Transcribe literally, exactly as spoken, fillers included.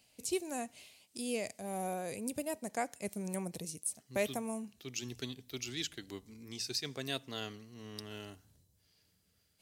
активно, и э, непонятно, как это на нем отразится. Ну, Поэтому... Тут, тут, же не, тут же, видишь, как бы не совсем понятно... Э...